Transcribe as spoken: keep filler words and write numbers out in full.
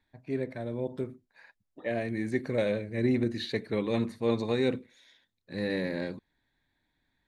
احكي لك على موقف، يعني ذكرى غريبة الشكل. والله انا طفل صغير، آه،